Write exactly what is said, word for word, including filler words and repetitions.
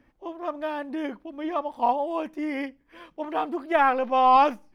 ผมทำงานดึกผมไม่ยอมมาขอโอทีผมทำทุกอย่างเลยบอส